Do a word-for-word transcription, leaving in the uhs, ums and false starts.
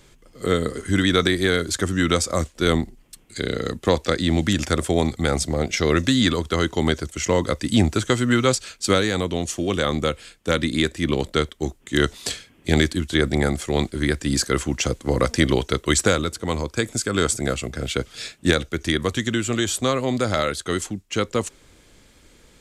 uh, huruvida det är, ska förbjudas att uh, uh, prata i mobiltelefon medan man kör bil, och det har ju kommit ett förslag att det inte ska förbjudas. Sverige är en av de få länder där det är tillåtet, och uh, enligt utredningen från V T I ska det fortsatt vara tillåtet, och istället ska man ha tekniska lösningar som kanske hjälper till. Vad tycker du som lyssnar om det här? Ska vi fortsätta?